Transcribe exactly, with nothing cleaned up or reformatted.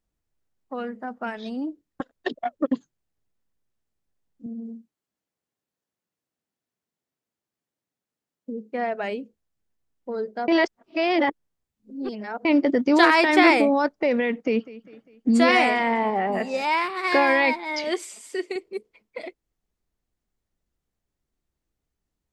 खोलता पानी। हम्म, ये क्या है भाई? खोलता पानी ना। हिंट देती हूँ, वो चाय, टाइम पे चाय, बहुत फेवरेट थी। चाय। Yes, correct. यस।